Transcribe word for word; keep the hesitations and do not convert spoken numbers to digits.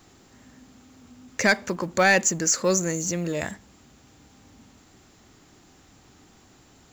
как покупается бесхозная земля?